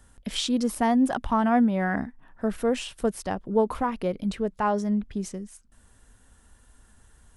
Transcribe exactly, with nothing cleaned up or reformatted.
If she descends upon our mirror, her first footstep will crack it into a thousand pieces.